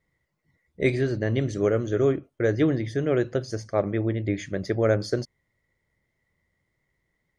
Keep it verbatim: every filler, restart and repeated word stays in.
Igduden imezwura amezruy, ula d yiwen deg-sen ur yeṭṭif sdat tɣermiwin i d-ikecmen timura-nsen.